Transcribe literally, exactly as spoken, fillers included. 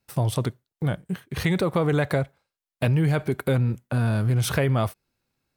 van zat ik, nee, ging het ook wel weer lekker. En nu heb ik een, uh, weer een schema